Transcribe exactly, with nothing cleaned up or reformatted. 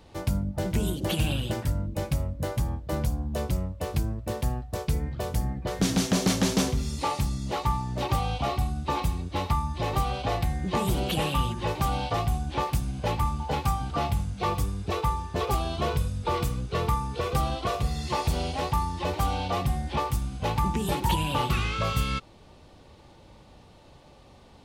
Big game. Big game. Big game.